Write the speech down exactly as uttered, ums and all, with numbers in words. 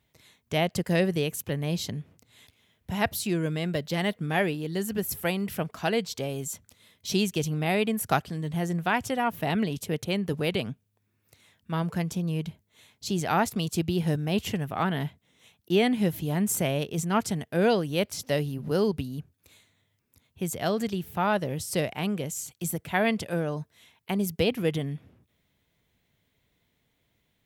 Dad took over the explanation. Perhaps you remember Janet Murray, Elizabeth's friend from college days. She's getting married in Scotland and has invited our family to attend the wedding. Mom continued, She's asked me to be her matron of honour. Ian, her fiancé, is not an earl yet, though he will be. His elderly father, Sir Angus, is the current earl and is bedridden.